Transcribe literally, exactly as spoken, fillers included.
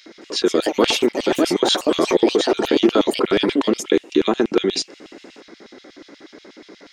See oli masinavõimus ka Ukraina probleemi konflikti lahendamist.